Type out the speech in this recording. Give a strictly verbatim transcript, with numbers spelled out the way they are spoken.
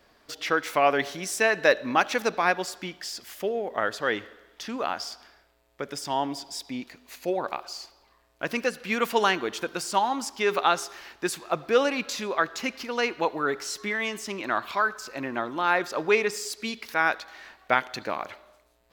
church father, he said that much of the Bible speaks for, or sorry, to us, but the Psalms speak for us. I think that's beautiful language, that the Psalms give us this ability to articulate what we're experiencing in our hearts and in our lives, a way to speak that back to God.